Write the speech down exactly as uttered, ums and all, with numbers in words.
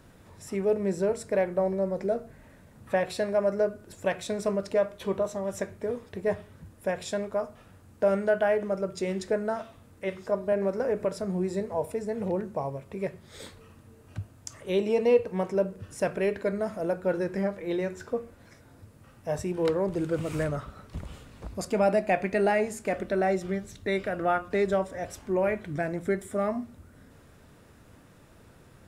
Sewer measures, crackdown का मतलब, faction का मतलब फ्रैक्शन समझ के आप छोटा समझ सकते हो, ठीक है, फैक्शन का। टर्न द टाइड मतलब चेंज करना, इनकम्पेटेंट मतलब a person who is in office and hold power, ठीक है। एलियनेट मतलब सेपरेट करना, अलग कर देते हैं आप एलियंस को, ऐसे ही बोल रहा हूँ, दिल पे मत लेना। उसके बाद है capitalise, capitalise means take advantage of, exploit, benefit from,